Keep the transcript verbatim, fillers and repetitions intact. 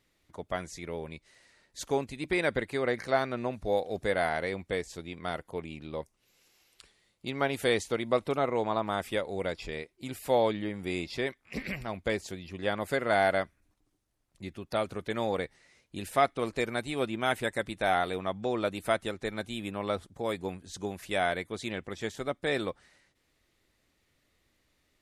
Panzironi. Sconti di pena perché ora il clan non può operare, è un pezzo di Marco Lillo. Il Manifesto, ribaltone a Roma, la mafia ora c'è. Il Foglio invece ha un pezzo di Giuliano Ferrara di tutt'altro tenore. Il fatto alternativo di Mafia Capitale, una bolla di fatti alternativi non la puoi sgonfiare, così nel processo d'appello